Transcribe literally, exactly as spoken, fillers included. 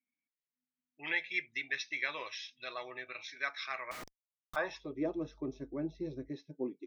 Un equip d'investigadors de la Universitat Harvard ha estudiat les conseqüències d'aquesta política.